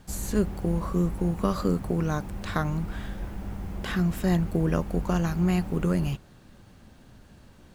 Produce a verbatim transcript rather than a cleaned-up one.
สึกกูคือกูก็คือกูรักทั้งทั้งแฟนกูแล้วกูก็รักแม่กูด้วยไง